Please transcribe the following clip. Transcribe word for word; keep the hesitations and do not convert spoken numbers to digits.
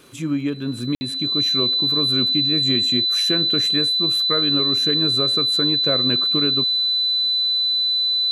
jeden z miejskich ośrodków rozrywki dla dzieci. Wszczęto śledztwo w sprawie naruszenia zasad sanitarnych, które do